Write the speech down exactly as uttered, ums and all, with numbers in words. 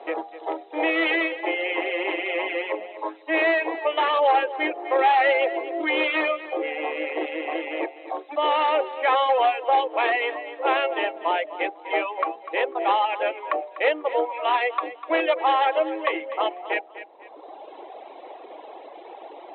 In flowers we pray, we'll keep the showers away. And if I kiss you in the garden, in the moonlight, will you pardon me? Come tip